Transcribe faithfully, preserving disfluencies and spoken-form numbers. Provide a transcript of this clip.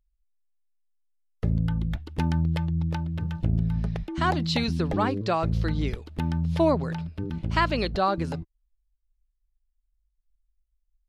How to choose the right dog for you. Forward. Having a dog is a